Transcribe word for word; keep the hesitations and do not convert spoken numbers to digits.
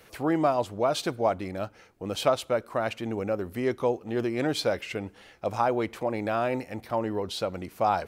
three miles west of Wadena when the suspect crashed into another vehicle near the intersection of Highway twenty-nine and County Road seventy-five.